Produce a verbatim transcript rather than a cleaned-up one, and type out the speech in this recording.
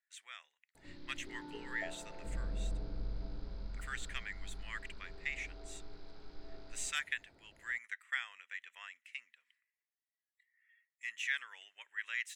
as well, much more glorious than the first. The first coming was marked by patience. The second will bring the crown of a divine kingdom. In general, what relates